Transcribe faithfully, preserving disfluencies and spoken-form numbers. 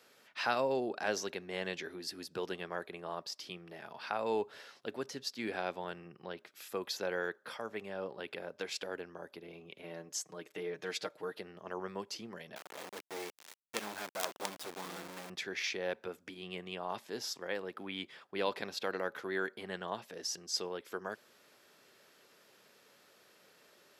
How, as like a manager who's who's building a marketing ops team now, how like what tips do you have on like folks that are carving out like uh, their start in marketing and like they they're stuck working on a remote team right now? Like they, they don't have that one-to-one mentorship of being in the office, right? Like we we all kind of started our career in an office, and so like for marketing